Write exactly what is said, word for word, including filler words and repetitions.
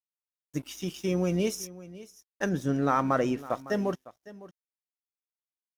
deg tiktiwin-is amzun leɛmeṛ yeffeɣ tamurt